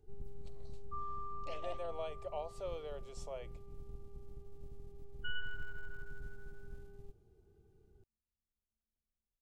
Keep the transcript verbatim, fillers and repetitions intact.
And then they're like, also they're just like,